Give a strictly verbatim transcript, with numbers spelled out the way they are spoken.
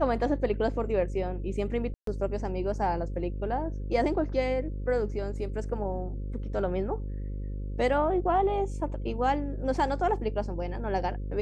comenta hacer películas por diversión y siempre invita a sus propios amigos a las películas y hacen cualquier producción, siempre es como un poquito lo mismo, pero igual es igual, o sea, no todas las películas son buenas, no la